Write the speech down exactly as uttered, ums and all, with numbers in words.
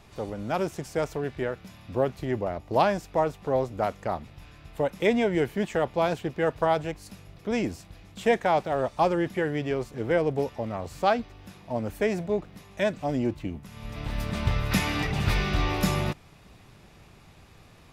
of another successful repair brought to you by Appliance Parts Pros dot com. For any of your future appliance repair projects, please check out our other repair videos available on our site, on Facebook, and on YouTube.